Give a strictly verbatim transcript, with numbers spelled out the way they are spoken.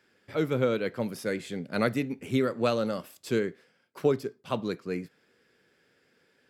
overheard a conversation and I didn't hear it well enough to quote it publicly.